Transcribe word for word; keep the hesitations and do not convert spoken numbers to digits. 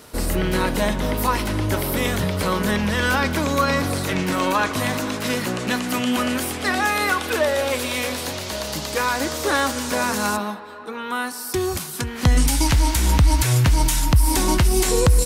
And I can't fight the fear coming in like the waves. You know I can't hear nothing when the stereo plays. You got it found out, you're my symphony.